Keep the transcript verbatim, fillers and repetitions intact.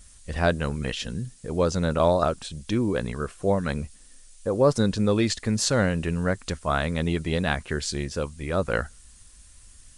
It had no mission. It wasn't at all out to do any reforming. It wasn't in the least concerned in rectifying any of the inaccuracies of the other.